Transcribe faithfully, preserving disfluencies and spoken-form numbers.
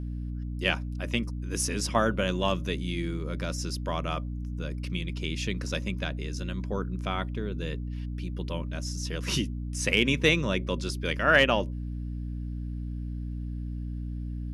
Yeah, I think this is hard, but I love that you, Augustus, brought up the communication, because I think that is an important factor, that people don't necessarily say anything. Like, they'll just be like, all right, I'll